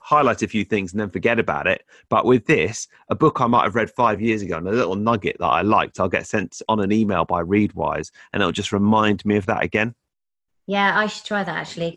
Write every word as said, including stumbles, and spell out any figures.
highlight a few things and then forget about it. But with this, a book I might have read five years ago and a little nugget that I liked, I'll get sent on an email by Readwise and it'll just remind me of that again. Yeah, I should try that actually.